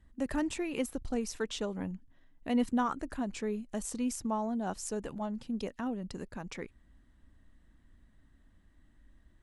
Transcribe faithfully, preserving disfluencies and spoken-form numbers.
The country is the place for children, and if not the country, a city small enough so that one can get out into the country.